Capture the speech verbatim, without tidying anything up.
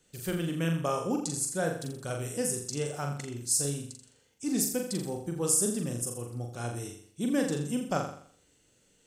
The family member who described Mugabe as a dear uncle said, irrespective of people's sentiments about Mugabe, he made an impact